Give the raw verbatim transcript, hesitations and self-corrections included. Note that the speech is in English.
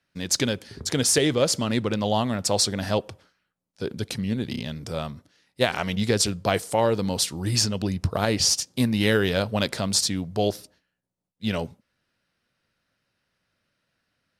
And it's going to, it's going to save us money, but in the long run, it's also going to help the, the community. And, um, yeah, I mean, you guys are by far the most reasonably priced in the area when it comes to both, you know,